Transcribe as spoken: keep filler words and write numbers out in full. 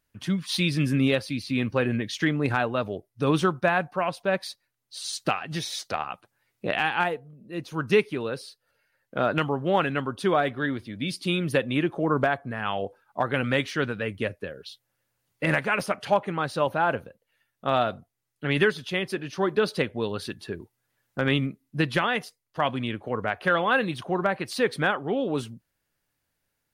two seasons in the S E C and played at an extremely high level. Those are bad prospects. Stop. Just stop. I, I it's ridiculous. Uh, number one. And number two, I agree with you. These teams that need a quarterback now are going to make sure that they get theirs. And I got to stop talking myself out of it. Uh, I mean, there's a chance that Detroit does take Willis at two. I mean, the Giants probably need a quarterback. Carolina needs a quarterback at six. Matt Rule was